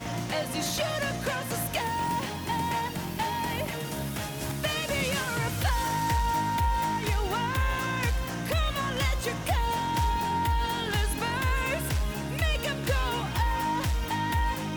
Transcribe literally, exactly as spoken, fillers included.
as you shoot across the sky. Baby, you're a firework. Come on, let your colors burst. Make them go